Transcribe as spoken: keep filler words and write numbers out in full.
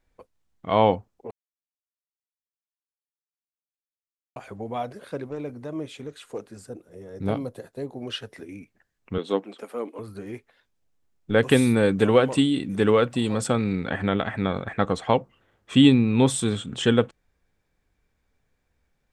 اه. صاحب، وبعدين خلي بالك ده ما يشيلكش في وقت الزنقه، يعني ده لا، اما تحتاجه مش هتلاقيه. بالظبط. انت فاهم قصدي ايه؟ لكن بص طالما دلوقتي دلوقتي اتفضل. مثلا احنا، لا احنا احنا كاصحاب في نص شله